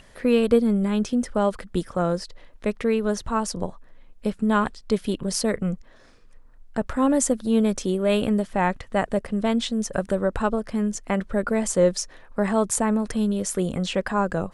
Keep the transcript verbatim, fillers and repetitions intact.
Created in nineteen twelve could be closed, victory was possible. If not, defeat was certain. A promise of unity lay in the fact that the conventions of the Republicans and Progressives were held simultaneously in Chicago.